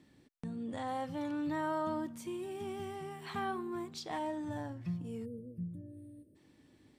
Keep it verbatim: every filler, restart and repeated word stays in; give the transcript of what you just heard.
You'll never know, dear, how much I love you.